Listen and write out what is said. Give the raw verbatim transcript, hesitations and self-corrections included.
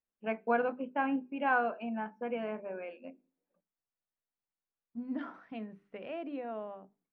Recuerdo que estaba inspirado en la serie de Rebelde. No, en serio.